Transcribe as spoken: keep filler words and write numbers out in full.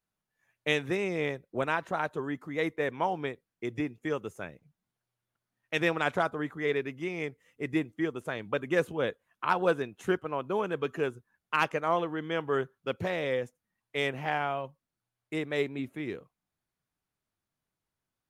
And then when I tried to recreate that moment, it didn't feel the same. And then when I tried to recreate it again, it didn't feel the same. But guess what? I wasn't tripping on doing it because I can only remember the past and how it made me feel.